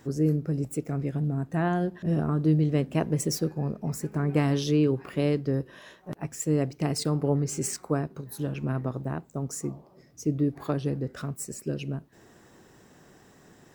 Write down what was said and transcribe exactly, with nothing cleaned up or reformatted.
poser une politique environnementale. Euh, en deux mille vingt-quatre, bien, c'est sûr qu'on on s'est engagé auprès de euh, Accès Habitation Brome-Missisquoi pour du logement abordable. Donc, c'est, c'est deux projets de trente-six logements.